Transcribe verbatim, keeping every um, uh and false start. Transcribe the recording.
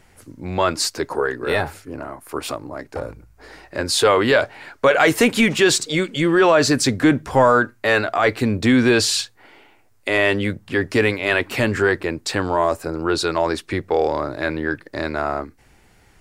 months to choreograph, yeah. you know, for something like that. And so, yeah. But I think you just, you, you realize it's a good part and I can do this, and you, you're getting Anna Kendrick and Tim Roth and R Z A and all these people, and, and you're, and, uh,